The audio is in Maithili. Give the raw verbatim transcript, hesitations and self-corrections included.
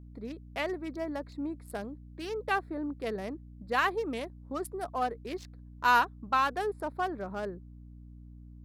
अभिनेत्री एल. विजयलक्ष्मीक सङ्ग तीनटा फिल्म कयलनि जाहिमे हुस्न और इश्क आ बादल सफल रहल।